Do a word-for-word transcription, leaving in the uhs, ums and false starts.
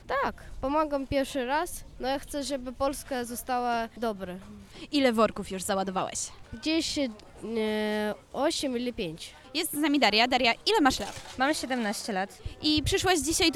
Tak, pomagam pierwszy raz, no ja chcę, żeby Polska została dobra. Ile worków już załadowałeś? Gdzieś e, osiem ili pięć. Jest z nami Daria. Daria, ile masz lat? Mam siedemnaście lat. I przyszłaś dzisiaj